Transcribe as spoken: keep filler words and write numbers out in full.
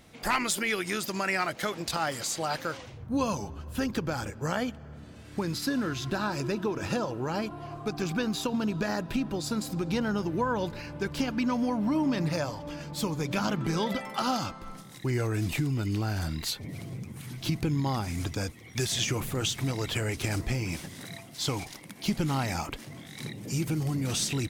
Promise me you'll use the money on a coat and tie, you slacker. Whoa, think about it, right? When sinners die, they go to hell, right? But there's been so many bad people since the beginning of the world, there can't be no more room in hell. So they gotta build up. We are in human lands. Keep in mind that this is your first military campaign. So keep an eye out, even when you're sleeping.